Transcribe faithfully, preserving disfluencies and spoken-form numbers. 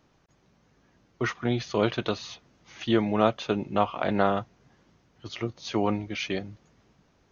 Ursprünglich sollte das vier Monate nach einer Resolution geschehen.